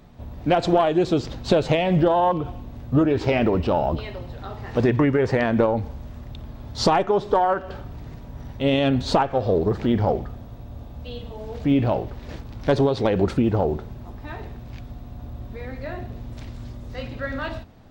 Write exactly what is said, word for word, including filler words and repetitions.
And that's why this is, says hand jog, really it's handle jog. Handle, okay. But they abbreviate as handle. Cycle start and cycle hold or feed hold. Feed hold. Feed hold. That's what's labeled, feed hold. Okay. Very good. Thank you very much.